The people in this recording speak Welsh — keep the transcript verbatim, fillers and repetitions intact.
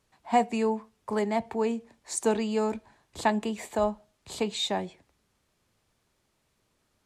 Heddiw, glynebwy, storïwr, llangeitho, lleisiau.